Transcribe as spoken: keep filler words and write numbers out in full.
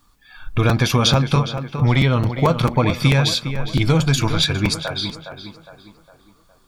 Durante su asalto murieron cuatro policías y dos de sus reservistas.